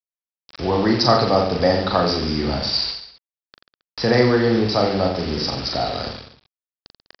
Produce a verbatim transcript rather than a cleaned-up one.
where we talked about the banned cars of the U S Today we're going to be talking about the Nissan Skyline.